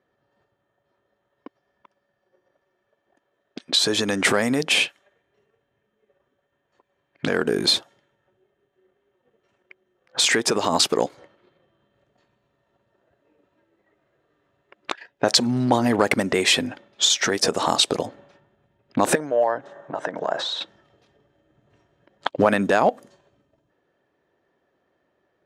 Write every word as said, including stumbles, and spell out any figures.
Incision and drainage. There it is. Straight to the hospital. That's my recommendation. Straight to the hospital. Nothing more, nothing less. When in doubt,